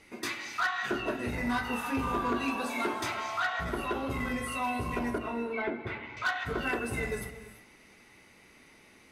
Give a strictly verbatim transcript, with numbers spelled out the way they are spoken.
They cannot conceive or believe it's like its own in its own in its own life. The purpose in this